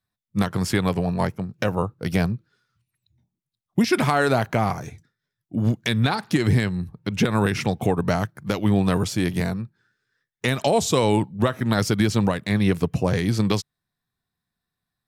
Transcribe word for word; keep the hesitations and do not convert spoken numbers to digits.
Not going to see another one like him ever again. We should hire that guy and not give him a generational quarterback that we will never see again. And also recognize that he doesn't write any of the plays and doesn't